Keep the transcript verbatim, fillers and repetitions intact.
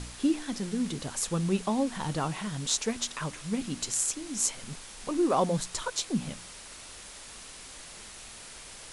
He had eluded us when we all had our hands stretched out ready to seize him, when we were almost touching him.